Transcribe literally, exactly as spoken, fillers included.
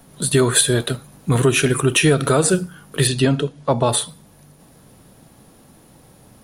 Сделав все это, мы вручили ключи от Газы президенту Аббасу.